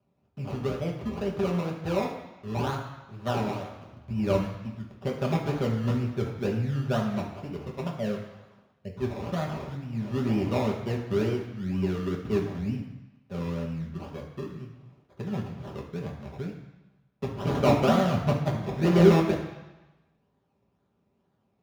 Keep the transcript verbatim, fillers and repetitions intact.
Considérez tout simplement ça la vente. Puis euh, tout simplement c'est un manifeste en marché, il y a simplement un, un peu sensibiliser les gens à quel peut être le, le produit euh, de ça. C'est comment on dit ça fait dans le marché? C'est très longtemps.